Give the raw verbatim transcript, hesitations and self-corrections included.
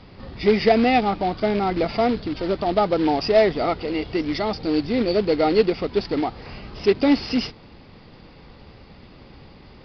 J'ai jamais rencontré un anglophone qui me faisait tomber en bas de mon siège. Ah, quelle intelligence, c'est un dieu, il mérite de gagner deux fois plus que moi. C'est un système.